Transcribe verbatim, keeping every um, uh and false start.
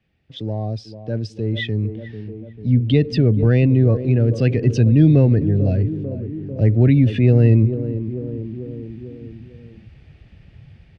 loss, devastation. You get to a brand new, you know, it's like a, it's a new moment in your life. Like, what are you feeling?